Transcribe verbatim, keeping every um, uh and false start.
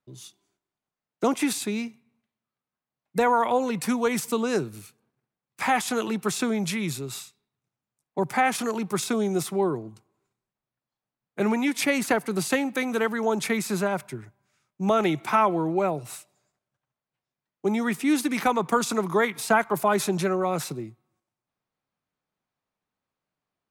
Don't you see? There are only two ways to live: passionately pursuing Jesus or passionately pursuing this world. And when you chase after the same thing that everyone chases after, money, power, wealth, when you refuse to become a person of great sacrifice and generosity,